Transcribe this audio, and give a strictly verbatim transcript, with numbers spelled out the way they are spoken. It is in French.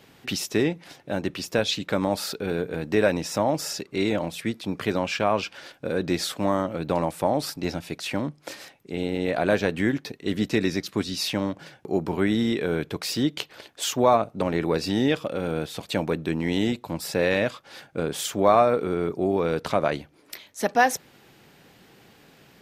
Pisté, un dépistage qui commence euh, dès la naissance et ensuite une prise en charge euh, des soins euh, dans l'enfance, des infections. Et à l'âge adulte, éviter les expositions aux bruits euh, toxiques, soit dans les loisirs, euh, sorties en boîte de nuit, concerts, euh, soit euh, au euh, travail. Ça passe